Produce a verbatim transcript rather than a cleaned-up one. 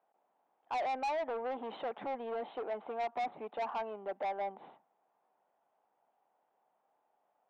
I admire the way he showed true leadership when Singapore's future hung in the balance.